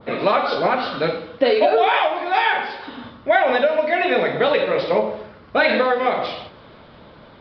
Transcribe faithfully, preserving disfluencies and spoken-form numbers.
Lots, lots. The, there you oh, go. Wow, look at that! Wow, they don't look anything like Billy Crystal. Thank you very much.